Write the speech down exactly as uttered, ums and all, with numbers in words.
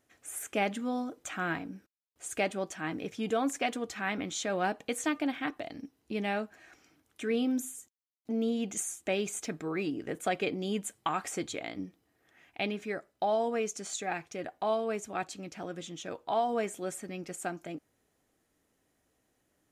Schedule time. Schedule time. If you don't schedule time and show up, it's not going to happen. You know, dreams need space to breathe. It's like it needs oxygen. And if you're always distracted, always watching a television show, always listening to something,